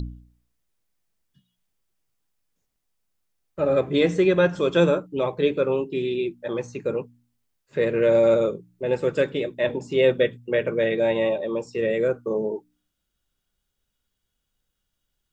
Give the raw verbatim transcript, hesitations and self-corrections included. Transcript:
BSc के बाद सोचा था नौकरी करूं कि एमएससी करूं। फिर अ, मैंने सोचा कि एमसीए बेटर रहेगा या एमएससी रहेगा, तो